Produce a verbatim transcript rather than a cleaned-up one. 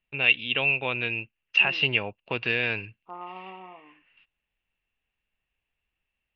나 이런 거는 음. 자신이 없거든. 아,